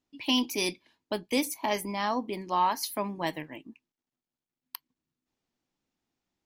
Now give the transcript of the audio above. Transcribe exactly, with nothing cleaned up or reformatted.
painted, but this has now been lost from weathering.